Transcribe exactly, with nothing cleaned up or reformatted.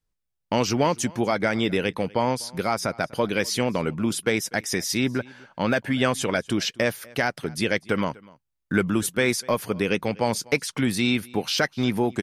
En jouant, tu pourras gagner des récompenses grâce à ta progression dans le Blue Space accessible en appuyant sur la touche F quatre directement. Le Blue Space offre des récompenses exclusives pour chaque niveau que